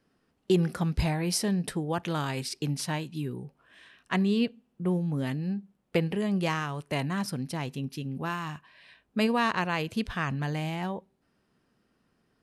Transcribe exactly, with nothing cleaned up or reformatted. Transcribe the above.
in comparison to what lies inside you อันนี้ดูเหมือนเป็นเรื่องยาวแต่น่าสนใจจริงๆว่าไม่ว่าอะไรที่ผ่านมาแล้ว